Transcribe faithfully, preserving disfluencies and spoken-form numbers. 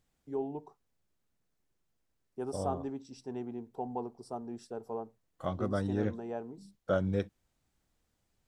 yolluk ya da Aa, sandviç işte ne bileyim ton balıklı sandviçler falan Kanka ben deniz yerim. kenarında yer miyiz? Ben net